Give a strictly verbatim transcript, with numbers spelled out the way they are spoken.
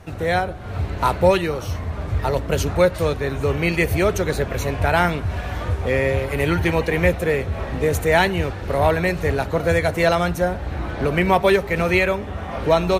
plantear apoyos a los presupuestos del dos mil dieciocho que se presentarán eh, en el último trimestre de este año, probablemente en las Cortes de Castilla-La Mancha, los mismos apoyos que no dieron cuando